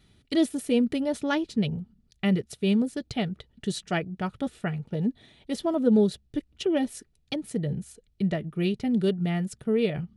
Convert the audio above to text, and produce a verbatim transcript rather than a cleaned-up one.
It is the same thing as lightning, and its famous attempt to strike Doctor Franklin is one of the most picturesque incidents in that great and good man's career.